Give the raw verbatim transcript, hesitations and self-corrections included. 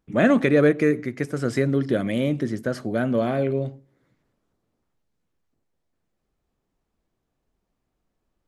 Bueno, quería ver qué, qué, qué estás haciendo últimamente, si estás jugando algo.